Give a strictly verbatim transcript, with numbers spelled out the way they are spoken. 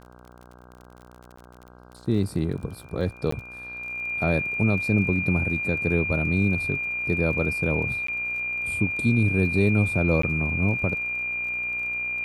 Sí, sí, por supuesto. A ver, una opción un poquito más rica, creo, para mí, no sé qué te va a parecer a vos. Zucchinis rellenos al horno, ¿no? Para